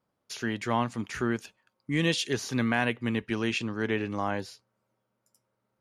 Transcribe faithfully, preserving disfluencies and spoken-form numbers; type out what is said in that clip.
History drawn from truth, Munich is cinematic manipulation rooted in lies.